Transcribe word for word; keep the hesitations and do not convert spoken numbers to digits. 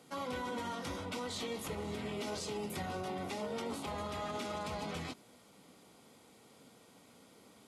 我是最有心脏的花。